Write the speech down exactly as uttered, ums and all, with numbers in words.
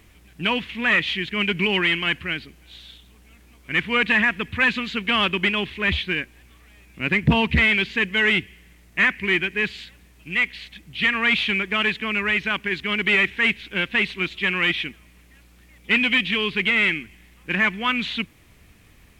No flesh is going to glory in my presence. And if we're to have the presence of God, there'll be no flesh there. And I think Paul Cain has said very aptly that this next generation that God is going to raise up is going to be a faith, uh, faceless generation. Individuals, again, that have one